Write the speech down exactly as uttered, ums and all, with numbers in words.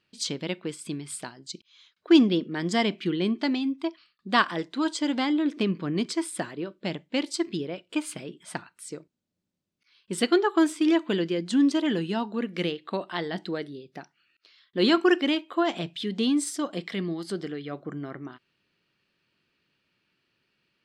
ricevere questi messaggi. Quindi mangiare più lentamente dà al tuo cervello il tempo necessario per percepire che sei sazio. Il secondo consiglio è quello di aggiungere lo yogurt greco alla tua dieta. Lo yogurt greco è più denso e cremoso dello yogurt normale.